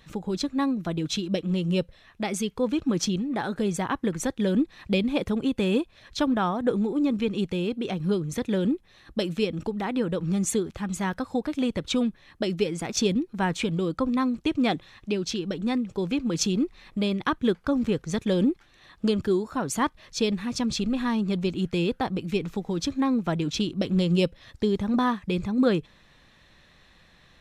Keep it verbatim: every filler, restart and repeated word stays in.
phục hồi chức năng và điều trị bệnh nghề nghiệp, đại dịch covid mười chín đã gây ra áp lực rất lớn đến hệ thống y tế, trong đó đội ngũ nhân viên y tế bị ảnh hưởng rất lớn. Bệnh viện cũng đã điều động nhân sự tham gia các khu cách ly tập trung, bệnh viện dã chiến và chuyển đổi công năng tiếp nhận, điều trị bệnh nhân covid mười chín nên áp lực công việc rất lớn. Nghiên cứu khảo sát trên hai trăm chín mươi hai nhân viên y tế tại Bệnh viện Phục hồi chức năng và điều trị bệnh nghề nghiệp từ tháng ba đến tháng mười.